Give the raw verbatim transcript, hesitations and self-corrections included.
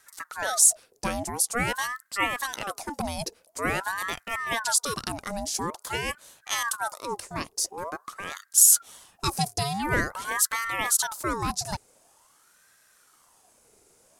Police. Dangerous driving, driving unaccompanied, driving in an unregistered and uninsured car, and with incorrect number plates. A fifteen-year-old has been arrested for allegedly